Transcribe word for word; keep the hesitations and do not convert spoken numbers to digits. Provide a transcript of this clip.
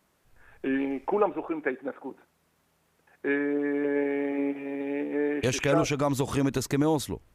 כולם זוכרים את ההתנתקות. יש כאלו שגם זוכרים את הסכמי אוסלו.